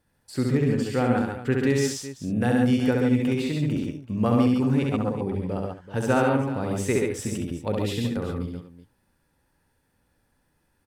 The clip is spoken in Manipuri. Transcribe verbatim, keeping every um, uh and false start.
ꯁꯨꯙꯤꯔ ꯃꯤꯁ꯭ꯔꯥꯅ ꯕ꯭ꯔꯤꯇꯤꯁ ꯅꯟꯗꯤ ꯀꯝꯃ꯭ꯌꯨꯅꯤꯀꯦꯁꯟꯒꯤ ꯃꯃꯤ ꯀꯨꯝꯍꯩ ꯑꯃ ꯑꯣꯏꯔꯤꯕ ꯍꯖꯥꯔꯣꯟ ꯈ꯭ꯋꯥꯏꯁꯦꯟ ꯑꯁꯤꯒꯤ ꯑꯣꯗꯤꯁꯟ ꯇꯧꯔꯝꯃꯤ꯫